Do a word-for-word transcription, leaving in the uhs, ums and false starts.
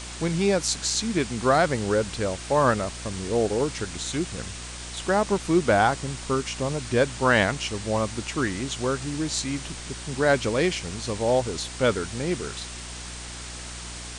When he had succeeded in driving Redtail far enough from the old orchard to suit him, Scrapper flew back and perched on a dead branch of one of the trees, where he received the congratulations of all his feathered neighbors.